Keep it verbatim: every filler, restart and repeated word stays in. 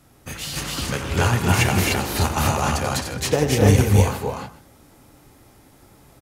Mit Leidenschaft verarbeitet. Stell dir vor.